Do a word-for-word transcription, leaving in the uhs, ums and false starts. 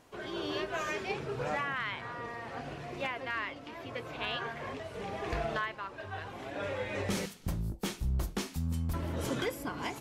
that. Yeah, that. You see the tank? Live octopus. So this sauce